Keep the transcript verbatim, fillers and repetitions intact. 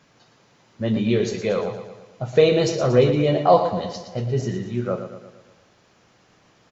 Many years ago, a famous Arabian alchemist had visited Europe.